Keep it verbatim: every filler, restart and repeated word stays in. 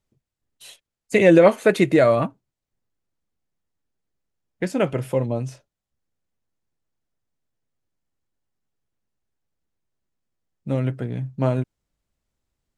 Sí, el de abajo está chiteado, ¿ah? ¿Qué es una performance? No le pegué. Mal.